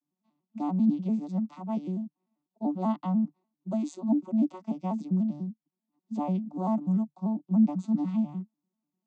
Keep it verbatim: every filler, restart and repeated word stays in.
गामिनि गेजेरजों थाबायो अब्ला आं बै सुबुंफोरनि थाखाय गाज्रि मोनो जाय गुवार मुलुगखौ मोनदांस'नो हाया।